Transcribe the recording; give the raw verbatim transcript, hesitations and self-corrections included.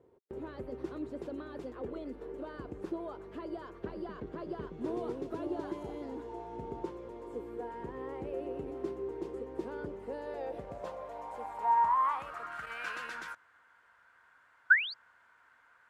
I'm just amazing. I win, thrive, soar, higher, higher, higher, more fire. To fight, to conquer, to thrive again.